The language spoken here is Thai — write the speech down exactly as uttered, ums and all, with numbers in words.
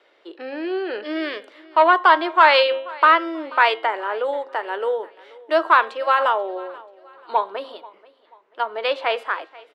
อืมอืมเพราะว่าตอนที่พลอยปั้นไปแต่ละลูกแต่ละลูกด้วยความที่ว่าเรามองไม่เห็นเราไม่ได้ใช้สาย